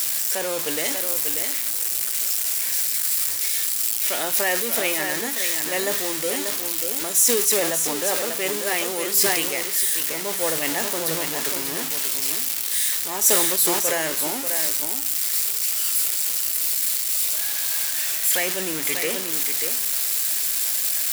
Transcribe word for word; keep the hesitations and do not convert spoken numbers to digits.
കറിവേപ്പില കറിവേപ്പില ഫ്രൈ അതും ഫ്രൈ ആണ് வெள்ளைப்பூண்டு வெள்ளைப்பூண்டு மசிச்சு வச்ச வெள்ளைப்பூண்டு அப்புறம் பெருங்காயம் ஒரு சிட்டிகை ரொம்ப போட வேண்டாம் கொஞ்சமா போட்டுக்கோங்க போட்டுக்கோங்க வாசம் ரொம்ப சூப்பரா இருக்கும் சூப்பரா இருக்கும் ஃப்ரை பண்ணி விட்டுட்டு பண்ணி விட்டுட்டு